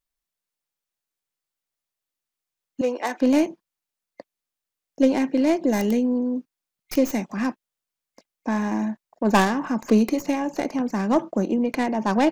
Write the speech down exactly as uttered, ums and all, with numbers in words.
Link Affiliate. Link Affiliate là link chia sẻ khóa học và giá học phí thì sẽ sẽ theo giá gốc của Unica, là giá web.